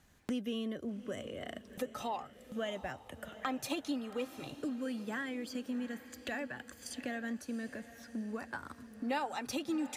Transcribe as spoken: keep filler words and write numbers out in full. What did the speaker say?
Leaving where? The car. What about the car? I'm taking you with me. Well, yeah, you're taking me to Starbucks to get a venti mocha swirl. No, I'm taking you to